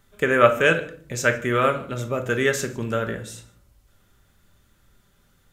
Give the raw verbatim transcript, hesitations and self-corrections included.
que debe hacer es activar las baterías secundarias.